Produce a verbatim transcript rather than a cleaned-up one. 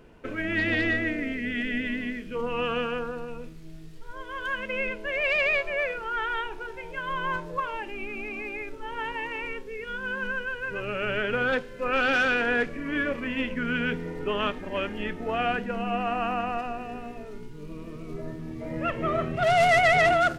Voyage.